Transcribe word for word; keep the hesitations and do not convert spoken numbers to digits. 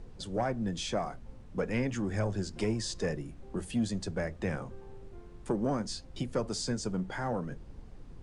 eyes widened in shock, but Andrew held his gaze steady, refusing to back down. For once, he felt a sense of empowerment.